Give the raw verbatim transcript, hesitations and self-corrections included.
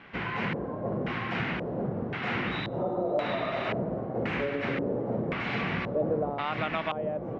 Adler noch mal jetzt.